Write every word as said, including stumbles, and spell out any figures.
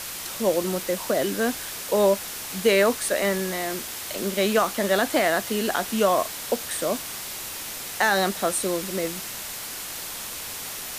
hård mot dig själv. Och det är också en, en grej jag kan relatera till, att jag också är en person som är